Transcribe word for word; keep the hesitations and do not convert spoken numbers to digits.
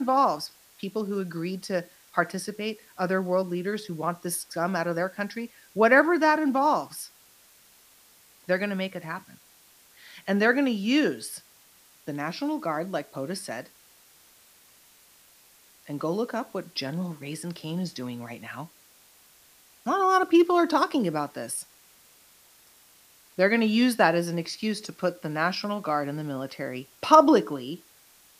involves people who agreed to participate, other world leaders who want this scum out of their country, whatever that involves, they're going to make it happen. And they're going to use the National Guard, like POTUS said, and go look up what General Raising Cane is doing right now. Not a lot of people are talking about this. They're going to use that as an excuse to put the National Guard and the military publicly